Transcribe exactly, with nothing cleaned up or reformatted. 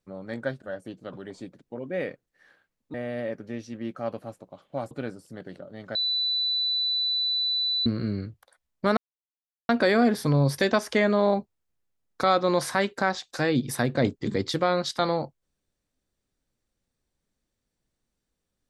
の年会費とか安いと多分嬉しいってところで、えー、と ジェイシービー カードファスとか、ファーストとりあえず進めといた年会。うんうん。まあ、なんかいわゆるそのステータス系のカードの最下位、最下位っていうか一番下の